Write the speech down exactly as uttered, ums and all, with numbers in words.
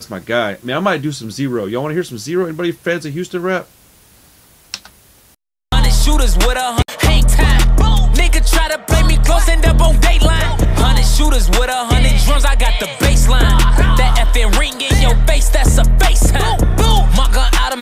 That's my guy. I mean, I might do some Zero. Y'all want to hear some Zero? Anybody fans of Houston rap? Shooters with a hang time. Nigga try to play me close, end up on Dateline. Hundred shooters with a hundred drums, I got the baseline. That F N ring in your face, that's a FaceTime.